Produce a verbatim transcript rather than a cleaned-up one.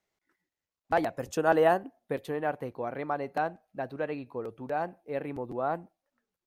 Maila pertsonalean, pertsonen arteko harremanetan, naturarekiko loturan, herri moduan...